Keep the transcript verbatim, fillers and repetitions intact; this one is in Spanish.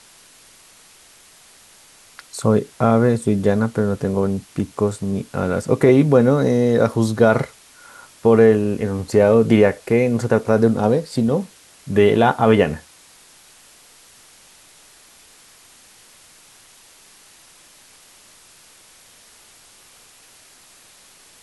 Soy ave, soy llana, pero no tengo ni picos ni alas. Ok, bueno, eh, a juzgar por el enunciado, diría que no se trata de un ave, sino de la avellana.